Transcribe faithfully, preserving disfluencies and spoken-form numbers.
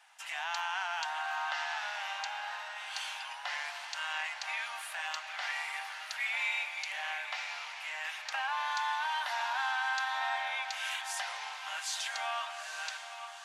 Stronger.